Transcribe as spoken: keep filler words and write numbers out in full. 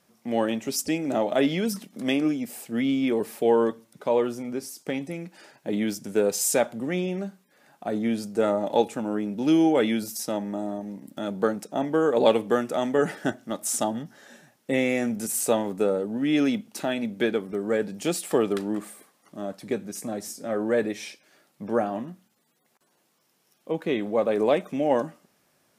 more interesting. Now, I used mainly three or four colors in this painting. I used the sap green, I used uh, ultramarine blue, I used some um, uh, burnt umber, a lot of burnt umber, not some, and some of the really tiny bit of the red just for the roof uh, to get this nice uh, reddish brown. Okay, what I like more